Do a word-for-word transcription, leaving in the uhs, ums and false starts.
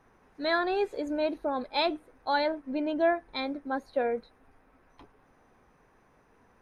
Mayonnaise is made from eggs, oil, vinegar, and mustard.